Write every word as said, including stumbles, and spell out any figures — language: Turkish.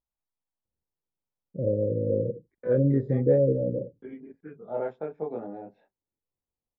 Ee, Öncesinde yani Bilgisiz araçlar çok önemli. Evet.